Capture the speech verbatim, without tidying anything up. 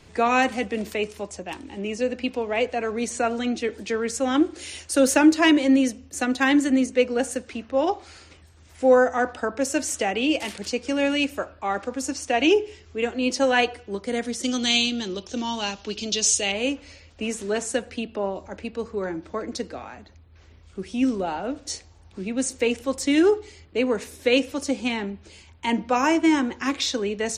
God had been faithful to them. And these are the people, right, that are resettling Jer- Jerusalem. So sometime in these, sometimes in these big lists of people, for our purpose of study, and particularly for our purpose of study, we don't need to like look at every single name and look them all up. We can just say these lists of people are people who are important to God, who he loved, who he was faithful to. They were faithful to him. And by them, actually, this